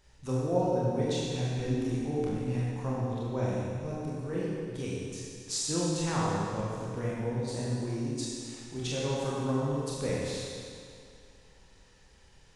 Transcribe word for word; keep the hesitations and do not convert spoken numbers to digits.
The wall in which had been the opening had crumbled away, but the great gate still towered above the brambles and weeds which had overgrown its base.